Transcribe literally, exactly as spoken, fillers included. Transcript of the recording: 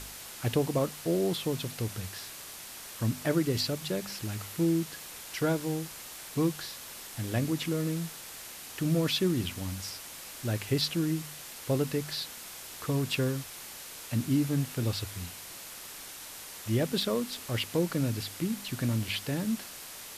I talk about all sorts of topics, from everyday subjects like food, travel, books, and language learning, to more serious ones like history, politics, culture, and even philosophy. The episodes are spoken at a speed you can understand